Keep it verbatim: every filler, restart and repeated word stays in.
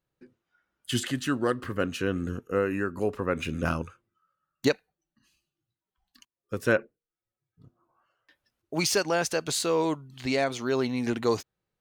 just get your run prevention, uh, your goal prevention down. Yep. That's it. We said last episode the Avs really needed to go